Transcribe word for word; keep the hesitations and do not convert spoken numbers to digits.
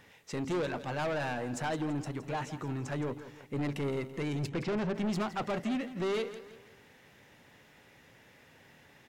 sentido de la palabra ensayo, un ensayo clásico, un ensayo en el que te inspeccionas a ti misma a partir de